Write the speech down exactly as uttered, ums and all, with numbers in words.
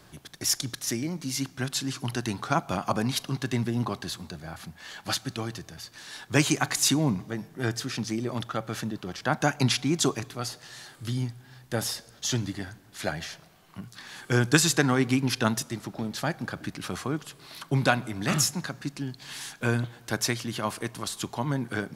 Es gibt Seelen, die sich plötzlich unter den Körper, aber nicht unter den Willen Gottes unterwerfen. Was bedeutet das? Welche Aktion wenn, äh, zwischen Seele und Körper findet dort statt? Da entsteht so etwas wie das sündige Fleisch. Äh, das ist der neue Gegenstand, den Foucault im zweiten Kapitel verfolgt, um dann im letzten Kapitel äh, tatsächlich auf etwas zu kommen, äh,